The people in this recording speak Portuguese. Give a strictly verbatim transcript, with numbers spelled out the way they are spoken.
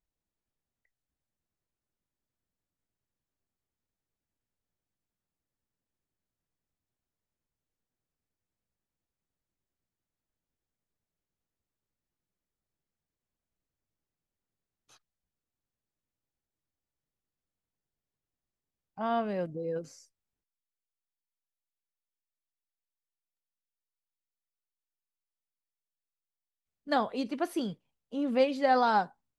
Oh, meu Deus. Não, e tipo assim, em vez dela